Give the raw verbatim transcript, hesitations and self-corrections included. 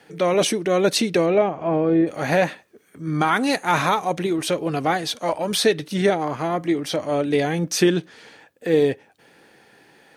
dollar, syv dollar, ti dollar, og, og have mange aha-oplevelser undervejs, og omsætte de her aha-oplevelser og læring til øh,